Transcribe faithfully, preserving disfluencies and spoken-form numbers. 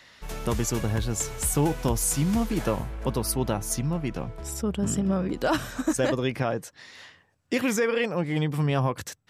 Da bist du, da hast du es. So, da sind wir wieder. Oder so, da sind wir wieder. So, da sind wir wieder. Severin. Ich bin Severin und gegenüber von mir hockt